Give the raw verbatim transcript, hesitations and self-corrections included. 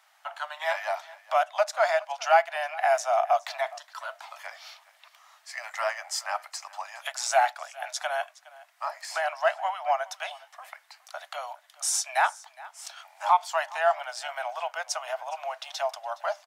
Not coming in? Yeah, yeah. But let's go ahead. We'll drag it in as a, a connected clip. Okay. So you're going to drag it and snap it to the plate? Exactly. And it's going to nice. land right where we want it to be. Perfect. Let it go snap. Pops right there. I'm going to zoom in a little bit so we have a little more detail to work with.